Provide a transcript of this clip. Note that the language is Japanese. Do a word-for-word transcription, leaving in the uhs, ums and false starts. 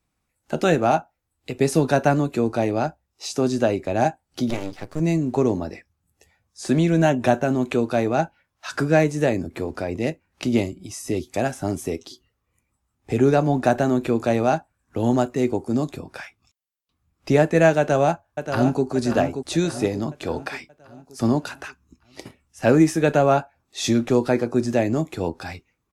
例えば、エペソ型の教会は、使徒時代から紀元ひゃくねん頃まで、スミルナ型の教会は、迫害時代の教会で、紀元いっ世紀からさん世紀、ペルガモ型の教会は、ローマ帝国の教会、ティアテラ型は、暗黒時代中世の教会、その型、サウディス型は、宗教改革時代の教会、